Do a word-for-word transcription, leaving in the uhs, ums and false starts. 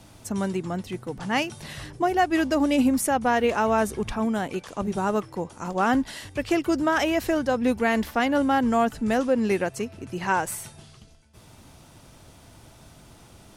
सम्बन्धी मन्त्रीको भनाई। महिला विरुद्ध हुने हिंसाबारे आवाज उठाउन एक अभिभावकको आह्वान र खेलकुदमा एएफएलडब्ल्यू ग्रान्ड फाइनलमा नर्थ मेलबर्नले रचे इतिहास।